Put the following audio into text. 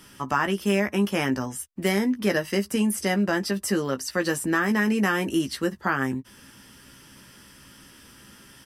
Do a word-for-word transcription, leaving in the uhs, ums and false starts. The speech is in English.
body care, and candles. Then get a fifteen stem bunch of tulips for just nine ninety-nine each with Prime.